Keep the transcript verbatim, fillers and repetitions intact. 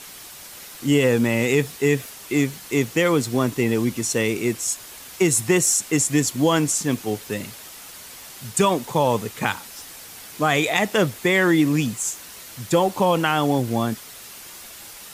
Yeah, man. If if if if there was one thing that we could say, it's it's this it's this one simple thing. Don't call the cops. Like, at the very least, don't call nine one one.